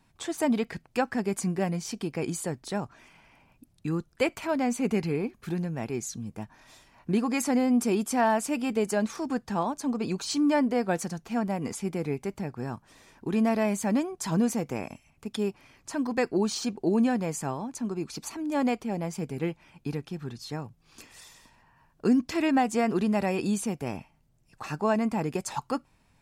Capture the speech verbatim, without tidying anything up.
출산율이 급격하게 증가하는 시기가 있었죠. 요때 태어난 세대를 부르는 말이 있습니다. 미국에서는 제이 차 세계대전 후부터 천구백육십 년대에 걸쳐서 태어난 세대를 뜻하고요. 우리나라에서는 전후 세대, 특히 천구백오십오 년에서 천구백육십삼 년에 태어난 세대를 이렇게 부르죠. 은퇴를 맞이한 우리나라의 이 세대, 과거와는 다르게 적극